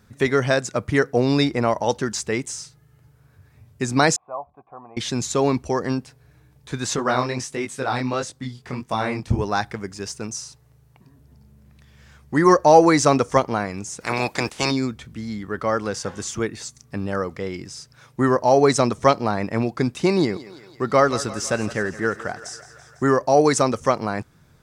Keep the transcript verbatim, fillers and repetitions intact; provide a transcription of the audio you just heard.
figureheads appear only in our altered states? Is my self-determination so important to the surrounding states that I must be confined to a lack of existence? We were always on the front lines and will continue to be regardless of the swift and narrow gaze. We were always on the front line and will continue regardless of the sedentary bureaucrats. We were always on the front line.